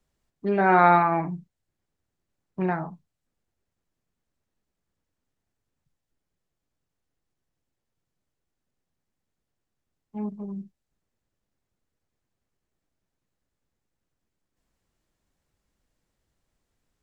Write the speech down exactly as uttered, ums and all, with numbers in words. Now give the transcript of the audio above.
Não, não. Uhum.